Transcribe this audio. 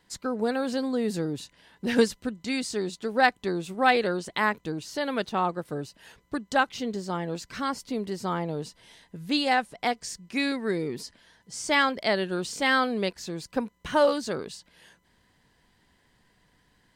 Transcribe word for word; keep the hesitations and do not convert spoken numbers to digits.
Oscar winners and losers, those producers, directors, writers, actors, cinematographers, production designers, costume designers, V F X gurus, sound editors, sound mixers, composers,